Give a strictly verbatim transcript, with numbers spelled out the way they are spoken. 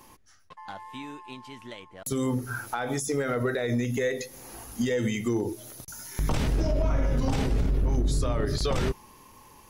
A few inches later. So, have you seen when my brother is naked? Here we go. Oh, sorry, sorry.